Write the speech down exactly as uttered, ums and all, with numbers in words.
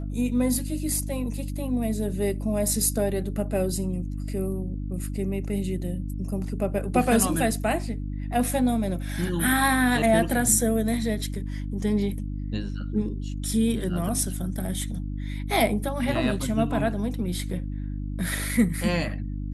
E, mas o que que isso tem, o que que tem mais a ver com essa história do papelzinho? Porque eu, eu fiquei meio perdida. Como que o papel, o papelzinho faz parte? É o fenômeno. Não, ah, é a atração energética. Entendi. Exatamente. Que, Exatamente. Nossa, fantástico. É, então realmente é, é uma parada muito mística. É.